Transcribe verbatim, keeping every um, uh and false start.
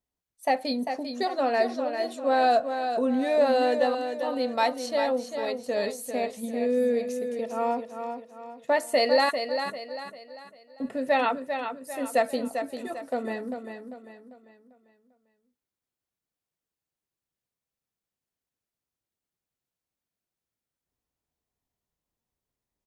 Ça fait une ça coupure fait une dans la journée, tu vois, vois, au lieu euh, d'avoir des matières où il faut être euh, sérieux, et cetera. Tu vois, celle-là, celle-là, on peut faire un peu, ça fait une coupure quand même.